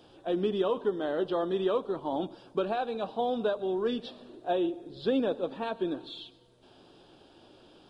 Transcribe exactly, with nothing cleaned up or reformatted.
a mediocre marriage or a mediocre home, but having a home that will reach a zenith of happiness.